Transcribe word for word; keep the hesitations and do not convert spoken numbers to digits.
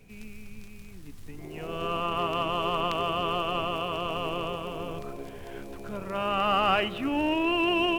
В краю